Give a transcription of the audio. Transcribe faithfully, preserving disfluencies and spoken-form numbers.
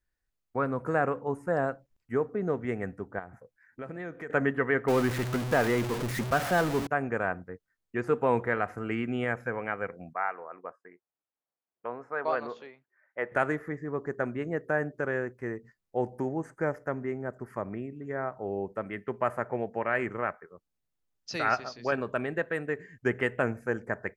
Bueno, claro, o sea, yo opino bien en tu caso. Lo único que también yo veo como dificultad de ahí, porque si pasa algo tan grande, yo supongo que las líneas se van a derrumbar o algo así. Entonces, Bueno, bueno, sí. está difícil porque también está entre que o tú buscas también a tu familia o también tú pasas como por ahí rápido. Sí, sí, Ah, sí, sí. bueno, también depende de qué tan cerca te